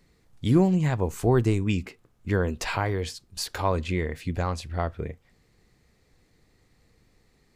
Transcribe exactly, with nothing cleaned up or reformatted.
You only have a four-day week your entire college year if you balance it properly.